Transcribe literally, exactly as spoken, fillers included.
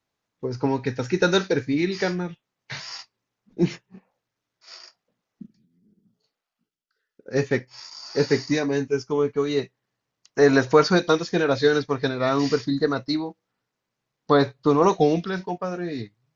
Pues como que estás quitando el perfil, carnal. Efec- Efectivamente, es como que, oye, el esfuerzo de tantas generaciones por generar un perfil llamativo, pues tú no lo cumples, compadre.